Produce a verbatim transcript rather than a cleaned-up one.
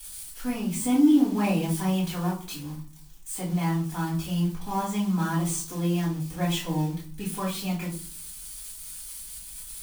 "Pray send me away if I interrupt you," said Madame Fontaine, pausing modestly on the threshold before she entered.